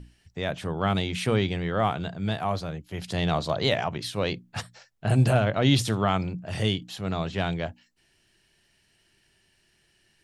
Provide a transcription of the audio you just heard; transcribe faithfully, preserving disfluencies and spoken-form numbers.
the actual run. Are you sure you're going to be right? And I was only fifteen. I was like, yeah, I'll be sweet. And uh, I used to run heaps when I was younger.